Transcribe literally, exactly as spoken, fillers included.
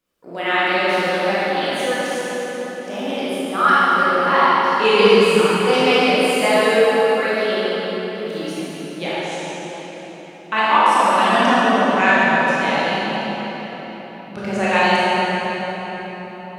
When I go to look up an answer, it's just like, dang it, it's not good or bad. It is not. They make it so freaking confusing. Yes. I also I went down a little rabbit hole today because I got into